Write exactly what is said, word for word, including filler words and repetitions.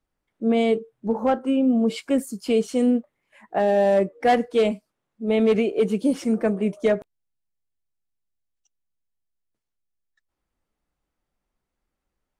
मैं बहुत ही मुश्किल सिचुएशन करके मैं मेरी एजुकेशन कंप्लीट किया।